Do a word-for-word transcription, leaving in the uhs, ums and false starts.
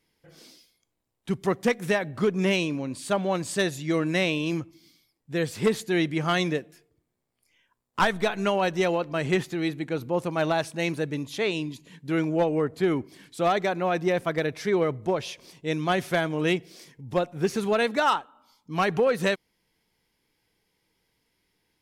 To protect that good name, when someone says your name, there's history behind it. I've got no idea what my history is because both of my last names have been changed during World War Two. So I got no idea if I got a tree or a bush in my family, but this is what I've got. My boys have